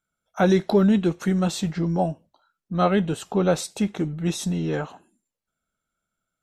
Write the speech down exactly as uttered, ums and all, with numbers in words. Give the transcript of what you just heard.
Elle est connue depuis Massy Dumont, mari de Scholastique Besnier.